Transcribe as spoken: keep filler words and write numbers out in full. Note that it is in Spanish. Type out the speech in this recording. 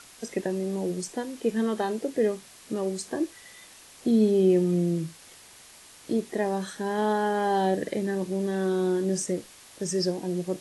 que también me gustan, quizá no tanto, pero me gustan. Y, y trabajar en alguna, no sé, pues eso, a lo mejor